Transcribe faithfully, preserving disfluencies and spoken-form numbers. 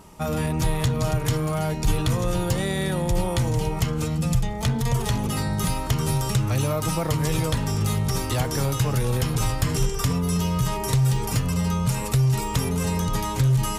En el barrio aquí lo veo. Ahí le va a compa Rogelio. Ya quedó el corrido, viejo.